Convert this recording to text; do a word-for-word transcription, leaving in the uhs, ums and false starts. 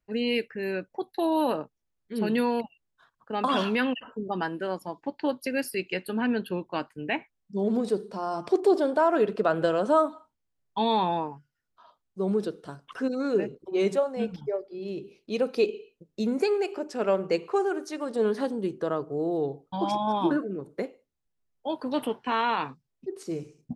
우리 그 포토 응. 전용 그런 아, 벽면 같은 거 만들어서 포토 찍을 수 있게 좀 하면 좋을 것 같은데? 너무 좋다. 포토존 따로 이렇게 만들어서 어, 어. 너무 좋다. 그래. 그 예전에 응. 기억이 이렇게 인생 네컷처럼 네컷으로 찍어주는 사진도 있더라고. 혹시 그거 어, 해보면 어때? 어, 그거 좋다. 그치?